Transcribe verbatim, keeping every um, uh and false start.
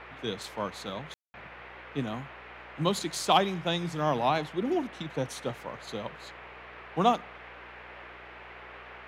this for ourselves. You know, the most exciting things in our lives, we don't want to keep that stuff for ourselves. We're not